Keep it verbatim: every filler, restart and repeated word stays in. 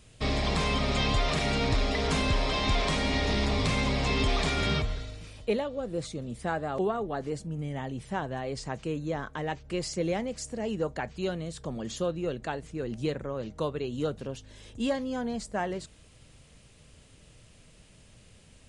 El agua desionizada o agua desmineralizada es aquella a la que se le han extraído cationes como el sodio, el calcio, el hierro, el cobre y otros, y aniones tales